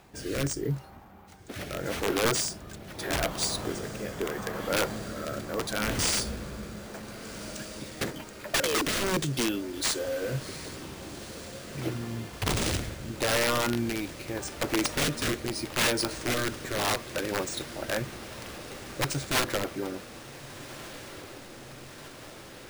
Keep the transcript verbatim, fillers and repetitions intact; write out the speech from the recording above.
See, I see. I'm gonna play this. Taps, because I can't do anything with that. Uh, no attacks. What to do, sir? Mm. Dion may cast. Okay, he's going to take this. He has a four drop that he wants to play. What's a four drop you want?